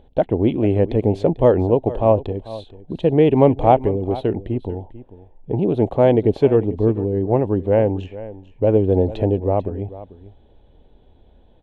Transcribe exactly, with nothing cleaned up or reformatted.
Doctor Wheatley had taken some part in local politics, which had made him unpopular with certain people, and he was inclined to consider the burglary one of revenge rather than intended robbery.